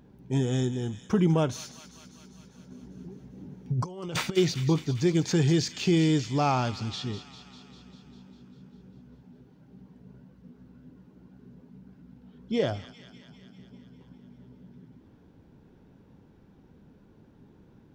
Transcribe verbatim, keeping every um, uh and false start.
and, and, and pretty much going to Facebook to dig into his kids' lives and shit. Yeah.